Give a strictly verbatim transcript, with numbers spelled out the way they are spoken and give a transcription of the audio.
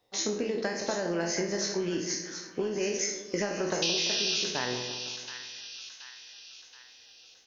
Són pilotats per adolescents escollits. Un d'ells és el protagonista principal.